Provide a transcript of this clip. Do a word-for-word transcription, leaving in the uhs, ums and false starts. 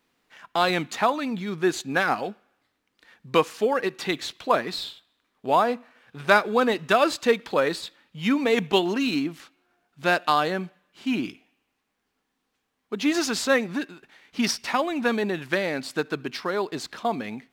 I am telling you this now before it takes place. Why? That when it does take place, you may believe that I am he. What Jesus is saying, he's telling them in advance that the betrayal is coming